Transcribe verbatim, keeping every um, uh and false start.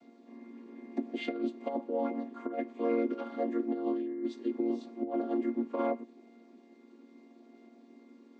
Shows pop one, correct load, one hundred milliliters equals one hundred five